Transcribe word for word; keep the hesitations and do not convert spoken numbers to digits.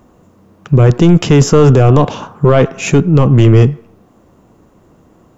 But I think cases that are not right should not be made.